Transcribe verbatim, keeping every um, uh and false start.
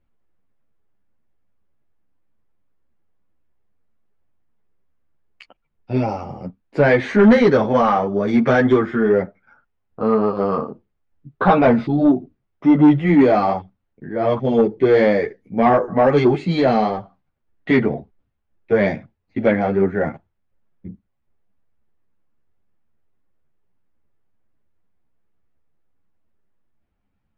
哎呀，在室内的话，我一般就是呃看看书、追追剧啊，然后对玩儿玩儿个游戏啊，这种，对，基本上就是。